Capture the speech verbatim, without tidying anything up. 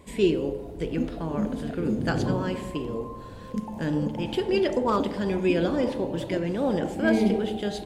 feel that you're part of the group. That's how I feel. And it took me a little while to kind of realise what was going on. At first it was just